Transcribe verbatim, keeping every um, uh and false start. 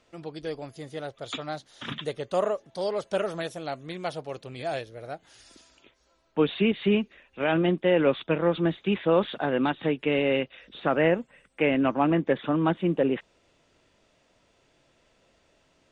un poquito de conciencia a las personas de que to- todos los perros merecen las mismas oportunidades, ¿verdad? Pues sí, sí. Realmente los perros mestizos, además hay que saber que normalmente son más inteligentes